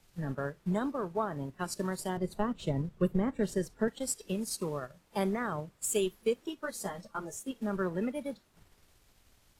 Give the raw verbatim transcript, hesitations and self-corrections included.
Number number one in customer satisfaction with mattresses purchased in-store. And now, save fifty percent on the Sleep Number limited edition.